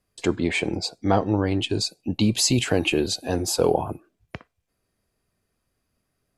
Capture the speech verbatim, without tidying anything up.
distributions, mountain ranges, deep sea trenches, and so on.